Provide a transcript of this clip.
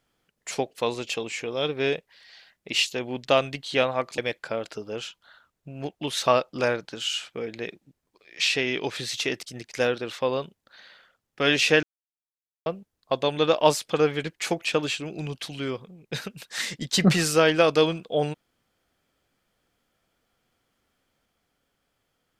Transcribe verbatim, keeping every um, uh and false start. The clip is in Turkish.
Çok fazla çalışıyorlar ve işte bu dandik yan hak yemek kartıdır. Mutlu saatlerdir. Böyle şey ofis içi etkinliklerdir falan. Böyle şeyler adamlara az para verip çok çalışırım unutuluyor. İki pizzayla adamın on